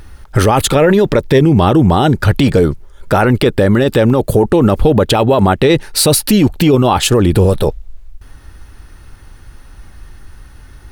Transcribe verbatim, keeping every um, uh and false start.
રાજકારણીઓ પ્રત્યેનું મારું માન ઘટી ગયું કારણ કે તેમણે તેમનો ખોટો નફો બચાવવા માટે સસ્તી યુક્તિઓનો આશરો લીધો હતો.